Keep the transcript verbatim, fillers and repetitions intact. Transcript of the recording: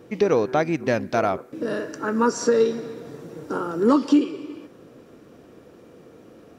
এদেরও তাগিদ দেন তারা। I must say, uh, lucky